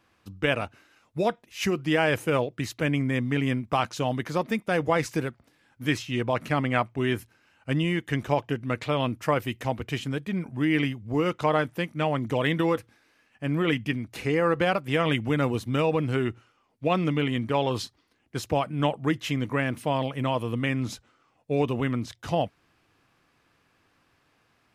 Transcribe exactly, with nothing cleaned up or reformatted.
better. What should the A F L be spending their million bucks on? Because I think they wasted it this year by coming up with a new concocted McClellan Trophy competition that didn't really work, I don't think. No one got into it and really didn't care about it. The only winner was Melbourne, who won the million dollars despite not reaching the grand final in either the men's or the women's comp.